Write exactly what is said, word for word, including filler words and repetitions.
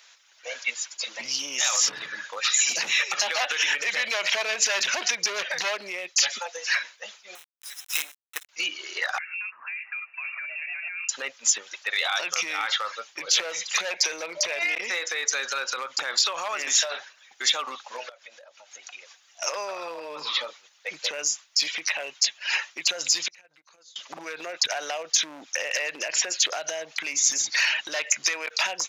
nineteen sixty-nine. Yes. I wasn't even born. Even your parents, I don't think they were born yet. My father is nineteen sixty-three. Yeah. nineteen seventy-three. I okay. Was, I was it was quite a long time. Eh? It's, it's, it's, it's a long time. So how was yes. your childhood growing up in the apartheid era? Oh, it was difficult. It was difficult because we were not allowed to uh, access to other places. Like there were parks